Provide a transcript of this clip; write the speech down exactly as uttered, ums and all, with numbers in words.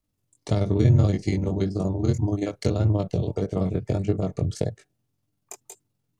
Darwin oedd un o wyddonwyr mwyaf dylanwadol o bedwaredd ganrif ar bymtheg.